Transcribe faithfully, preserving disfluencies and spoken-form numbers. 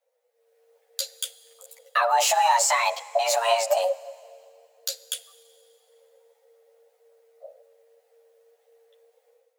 I go show your side this Wednesday.